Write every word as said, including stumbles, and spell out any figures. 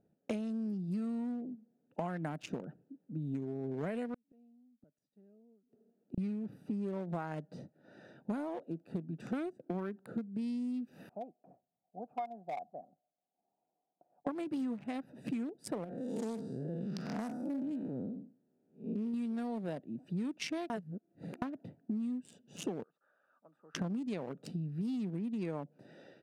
and you are not sure. You read everything, but still you feel that, well, it could be truth or it could be fake. Which one is that then? Or maybe you have a few, so you know that if you check that news source on social media or T V, radio,